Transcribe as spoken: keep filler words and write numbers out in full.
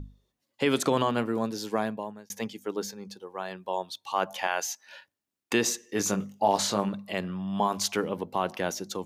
Hey, what's going on, everyone? This is Ryan Balmes. Thank you for listening to the Ryan Balmes podcast. This is an awesome and monster of a podcast. It's over